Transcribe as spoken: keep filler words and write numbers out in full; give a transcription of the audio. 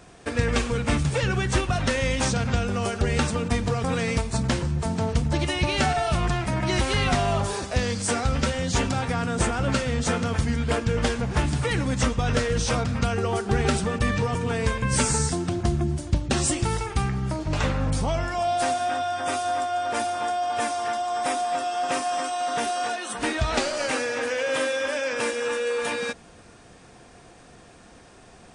Heaven will be filled with jubilation, the Lord reigns will be proclaimed. Exaltation, my God of salvation, I feel the living filled with jubilation, the Lord reigns will be proclaimed. See, arise, be our